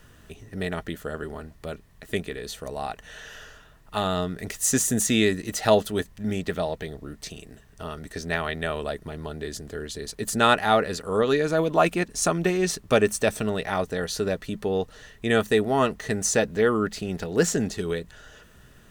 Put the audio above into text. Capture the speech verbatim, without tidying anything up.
It may not be for everyone, but I think it is for a lot. Um, and consistency, it's helped with me developing a routine, um, because now I know like my Mondays and Thursdays, it's not out as early as I would like it some days, but it's definitely out there so that people, you know, if they want, can set their routine to listen to it.